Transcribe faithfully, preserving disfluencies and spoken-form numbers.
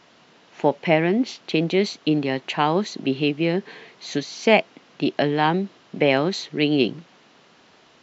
For parents, changes in their child's behaviour should set the alarm bells ringing.